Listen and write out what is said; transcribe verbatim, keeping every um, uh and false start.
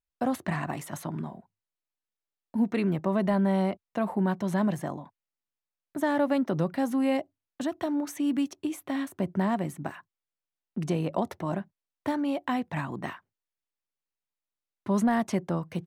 Rozprávaj sa so mnou. Úprimne povedané, trochu ma to zamrzelo. Zároveň to dokazuje, že tam musí byť istá spätná väzba. Kde je odpor, tam je aj pravda. Poznáte to, keď